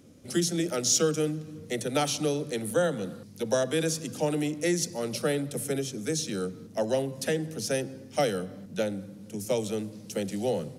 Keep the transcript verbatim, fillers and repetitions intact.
Increasingly uncertain international environment, the Barbados economy is on trend to finish this year around ten percent higher than two thousand twenty-one.